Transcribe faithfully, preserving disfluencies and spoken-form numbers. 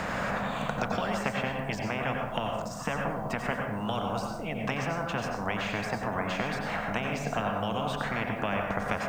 The quality section is made up of several different models. These aren't just ratios, simple ratios. These are models created by Professor